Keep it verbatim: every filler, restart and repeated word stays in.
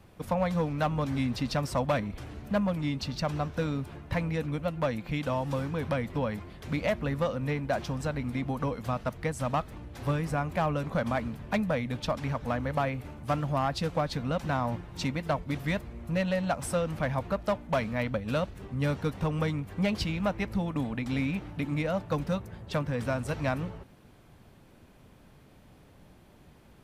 Phong anh hùng năm một nghìn chín trăm sáu mươi bảy. Năm một nghìn chín trăm năm mươi tư, thanh niên Nguyễn Văn Bảy khi đó mới mười bảy tuổi, bị ép lấy vợ nên đã trốn gia đình đi bộ đội và tập kết ra Bắc. Với dáng cao lớn khỏe mạnh, anh Bảy được chọn đi học lái máy bay. Văn hóa chưa qua trường lớp nào, chỉ biết đọc biết viết, nên lên Lạng Sơn phải học cấp tốc bảy ngày bảy lớp. Nhờ cực thông minh, nhanh trí mà tiếp thu đủ định lý, định nghĩa, công thức trong thời gian rất ngắn.